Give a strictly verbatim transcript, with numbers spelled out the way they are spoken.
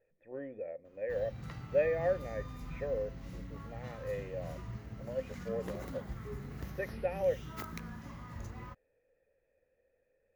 through them, and they are they are nice and short. This is not a uh, commercial for them, but six dollars.